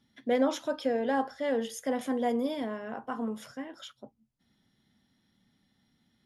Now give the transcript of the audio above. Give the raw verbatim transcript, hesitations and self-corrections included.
Mais non, je crois que là, après, heu, jusqu'à la fin de l'année, heu, à part mon frère, je crois